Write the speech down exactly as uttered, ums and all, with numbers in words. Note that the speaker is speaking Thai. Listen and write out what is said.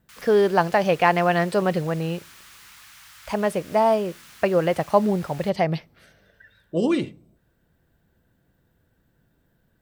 คือหลังจากเหตุการณ์ในวันนั้นจนมาถึงวันนี้ไทมาเซกได้ประโยชน์อะไรจากข้อมูลของประเทศไทยไหมอุ้ย